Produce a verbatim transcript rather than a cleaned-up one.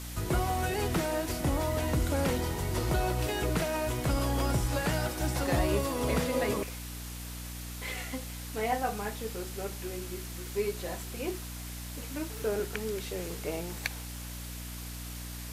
Guys, I feel like my other mattress was not doing this buffet justice. It looks so, let me show you guys.